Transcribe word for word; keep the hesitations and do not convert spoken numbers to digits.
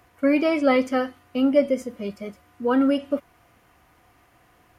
Three days later, Inga dissipated, one week before